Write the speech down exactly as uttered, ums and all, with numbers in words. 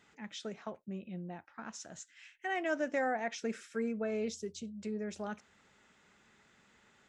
actually helped me in that process. And I know that there are actually free ways that you do. There's lots